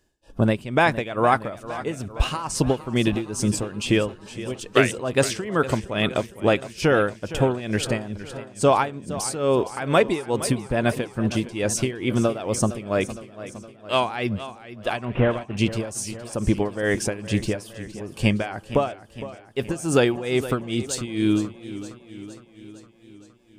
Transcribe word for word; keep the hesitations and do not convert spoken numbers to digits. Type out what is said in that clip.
When they came back, they got a rock ruff. It's impossible for me to do this in Sword and Shield, which is like a streamer complaint of like, sure, I totally understand. So I so I might be able to benefit from G T S here, even though that was something like, oh, I I don't care about the G T S. Some people were very excited G T S came back, but if this is a way for me to